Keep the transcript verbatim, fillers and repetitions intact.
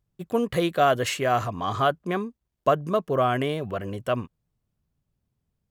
इकुण्ठैकादश्याः माहात्म्यं पद्मपुराणे वर्णितम्।